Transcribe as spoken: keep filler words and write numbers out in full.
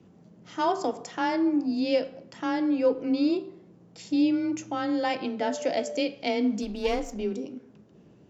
House of Tan Tan Yeok Nee Kim Chuan Light Industrial Estate and D B S Building